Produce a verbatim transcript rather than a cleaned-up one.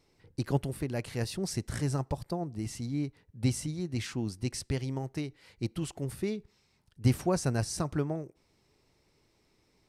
Et quand on fait de la création, c'est très important d'essayer, d'essayer des choses, d'expérimenter. Et tout ce qu'on fait, des fois, ça n'a simplement